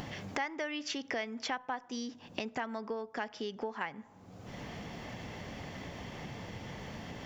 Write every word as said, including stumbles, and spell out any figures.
tandoori chicken, chapati, and tamago kake gohan.